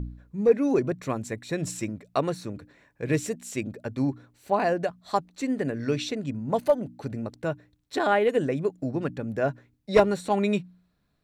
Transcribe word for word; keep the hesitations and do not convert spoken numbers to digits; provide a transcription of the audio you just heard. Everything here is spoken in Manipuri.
ꯃꯔꯨꯑꯣꯏꯕ ꯇ꯭ꯔꯥꯟꯖꯦꯛꯁꯟꯁꯤꯡ ꯑꯃꯁꯨꯡ ꯔꯤꯁꯤꯠꯁꯤꯡ ꯑꯗꯨ ꯐꯥꯏꯜꯗ ꯍꯥꯞꯆꯤꯟꯗꯅ ꯂꯣꯏꯁꯪꯒꯤ ꯃꯐꯝ ꯈꯨꯗꯤꯡꯃꯛꯇ ꯆꯥꯏꯔꯒ ꯂꯩꯕ ꯎꯕ ꯃꯇꯝꯗ ꯌꯥꯝꯅ ꯁꯥꯎꯅꯤꯡꯉꯤ ꯫